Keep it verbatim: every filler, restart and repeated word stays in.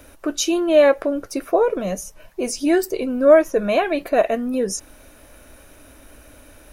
"Puccinia punctiformis" is used in North America and New Zealand.